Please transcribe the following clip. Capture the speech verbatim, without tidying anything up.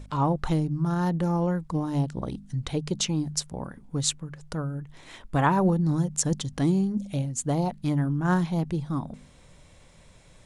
"I'll pay my dollar gladly and take a chance for it," whispered a third, "but I wouldn't let such a thing as that enter my happy home."